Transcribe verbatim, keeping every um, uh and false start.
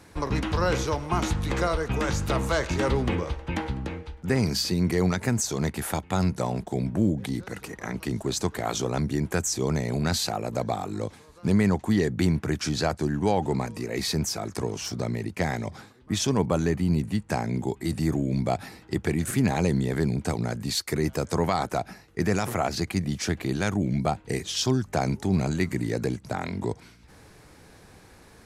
Ripreso a masticare questa vecchia rumba. Dancing è una canzone che fa panton con Boogie, perché anche in questo caso l'ambientazione è una sala da ballo. Nemmeno qui è ben precisato il luogo, ma direi senz'altro sudamericano. Vi sono ballerini di tango e di rumba e per il finale mi è venuta una discreta trovata ed è la frase che dice che la rumba è soltanto un'allegria del tango.